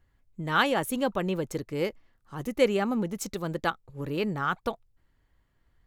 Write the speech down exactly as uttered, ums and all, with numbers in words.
நாய் அசிங்கம் பண்ணி வச்சிருக்கு, அது தெரியாம மிதிச்சிட்டு வந்துட்டான், ஒரே நாத்தம்.